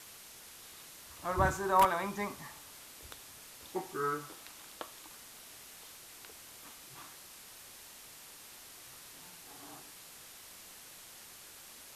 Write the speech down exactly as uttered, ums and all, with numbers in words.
Jeg vil bare sidde derovre og lave ingenting. Okay.